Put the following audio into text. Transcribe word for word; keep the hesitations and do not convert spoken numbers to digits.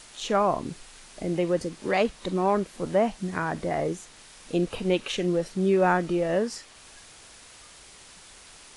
charm, and there was a great demand for that nowadays in connection with new ideas.